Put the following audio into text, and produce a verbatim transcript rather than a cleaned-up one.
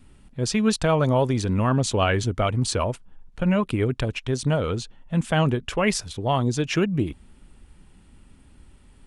As he was telling all these enormous lies about himself, Pinocchio touched his nose and found it twice as long as it should be.